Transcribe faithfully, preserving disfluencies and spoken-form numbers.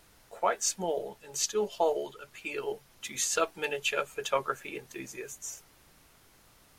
Quite small and still hold appeal to subminiature photography enthusiasts.